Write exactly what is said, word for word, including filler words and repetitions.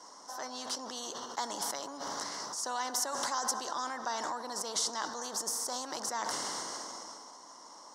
And you can be anything. So I am so proud to be honored by an organization that believes the same exact